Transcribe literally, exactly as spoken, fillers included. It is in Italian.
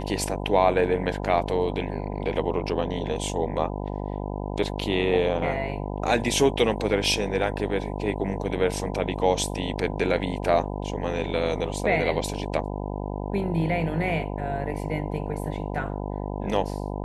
richiesta attuale del mercato del, del lavoro giovanile, insomma, perché eh, Ok. al di sotto non potrei scendere anche perché comunque deve affrontare i costi per- della vita, insomma, nel- nello stare nella Bene, vostra città. quindi lei non è eh, residente in questa città. No.